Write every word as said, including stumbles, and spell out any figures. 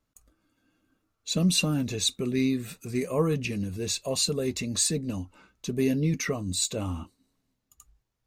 Some scientists believe the origin of this oscillating signal to be a neutron star.